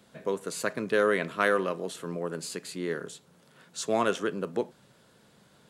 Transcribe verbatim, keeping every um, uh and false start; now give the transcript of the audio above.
at both the secondary and higher levels for more than six years. Swan has written a book